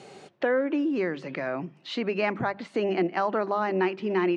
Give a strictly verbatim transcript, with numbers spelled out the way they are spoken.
thirty years ago, she began practicing in elder law in nineteen ninety-two.